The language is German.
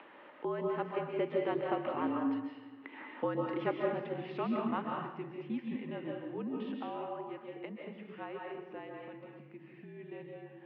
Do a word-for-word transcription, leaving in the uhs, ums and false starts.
und habe den Zettel dann verbrannt. Und ich habe das natürlich schon gemacht mit dem tiefen inneren Wunsch, auch jetzt endlich frei zu sein von diesen Gefühlen